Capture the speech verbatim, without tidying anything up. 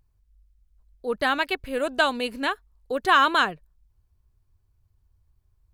ওটা আমাকে ফেরত দাও মেঘনা। ওটা আমার!